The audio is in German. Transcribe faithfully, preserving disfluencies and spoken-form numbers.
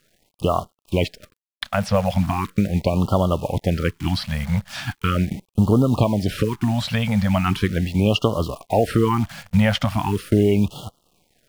ja, vielleicht ein, zwei Wochen warten und dann kann man aber auch dann direkt loslegen. Ähm, Im Grunde kann man sofort loslegen, indem man anfängt, nämlich Nährstoffe, also aufhören, Nährstoffe auffüllen,